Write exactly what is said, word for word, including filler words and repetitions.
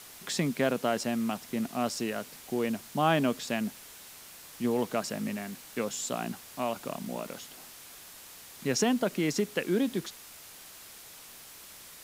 yksinkertaisemmatkin asiat kuin mainoksen julkaiseminen jossain alkaa muodostua. Ja sen takia sitten yritykset